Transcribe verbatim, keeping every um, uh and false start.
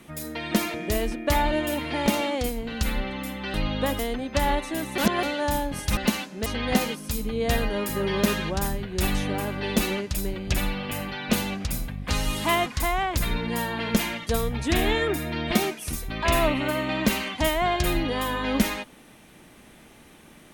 There's a battle ahead, but any battles are lost. May you never see the end of the road while you're traveling with me. Hey, hey, now, don't dream it's over.